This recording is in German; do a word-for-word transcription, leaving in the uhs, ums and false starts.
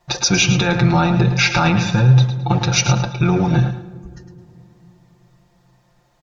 Zwischen der Gemeinde Steinfeld und der Stadt Lohne.